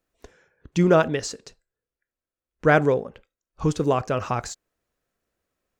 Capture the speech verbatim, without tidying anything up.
Do not miss it. Brad Rowland, host of Locked On Hawks.